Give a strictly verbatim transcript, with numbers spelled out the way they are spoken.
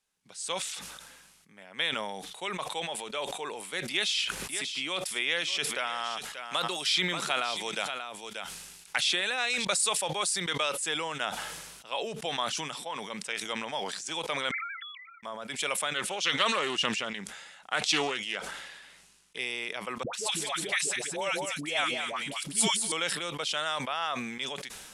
בסוף, מאמן או כל מקום עבודה או כל עובד, יש ציפיות ויש את מה דורשים ממך לעבודה. השאלה האם בסוף הבוסים בברצלונה ראו פה משהו נכון, הוא גם צריך גם לומר, הוא החזיר אותם למעמדים של הפיינל פור שגם לא היו שם שנים, עד שהוא הגיע. אבל בסוף הכסף, כל הציפייה, מבצוץ הולך להיות בשנה הבאה, מי רותי...